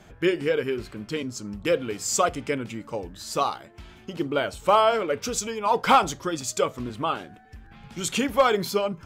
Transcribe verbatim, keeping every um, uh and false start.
Big head of his contains some deadly psychic energy called Psi. He can blast fire, electricity, and all kinds of crazy stuff from his mind. Just keep fighting, son.